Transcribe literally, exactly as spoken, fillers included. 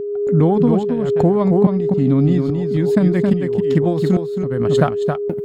労働者や港湾コミュニティのニーズを優先できるよう希望すると述べました。